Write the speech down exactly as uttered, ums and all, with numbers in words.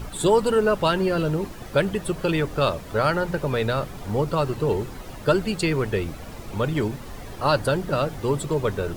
సోదరుల పానీయాలను కంటి చుక్కల యొక్క ప్రాణాంతకమైన మోతాదుతో కల్తీ చేయబడ్డాయి మరియు ఆ జంట దోచుకోబడ్డారు.